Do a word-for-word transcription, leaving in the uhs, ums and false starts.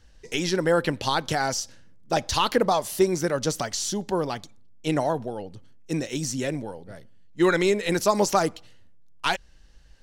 Asian American podcasts, like talking about things that are just like super like in our world, in the A Z N world. Right. You know what I mean? And it's almost like,